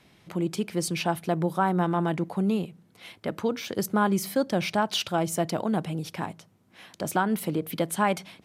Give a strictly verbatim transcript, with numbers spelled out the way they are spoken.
Politikwissenschaftler Bouraima Mamadou Koné. Der Putsch ist Malis vierter Staatsstreich seit der Unabhängigkeit. Das Land verliert wieder Zeit,